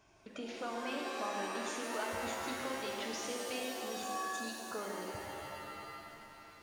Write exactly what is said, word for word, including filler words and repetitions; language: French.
Il était formé dans le Liceo Artístico de Giuseppe Misticoni.